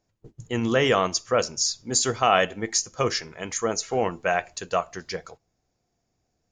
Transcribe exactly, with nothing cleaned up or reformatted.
In Layon's presence, Mister Hyde mixed the potion and transformed back to Doctor Jekyll.